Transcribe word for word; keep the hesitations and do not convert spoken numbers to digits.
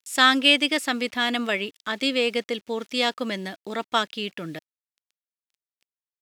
സാങ്കേതിക സംവിധാനം വഴി അതിവേഗത്തിൽ പൂർത്തിയാക്കുമെന്ന് ഉറപ്പാക്കിയിട്ടുണ്ട്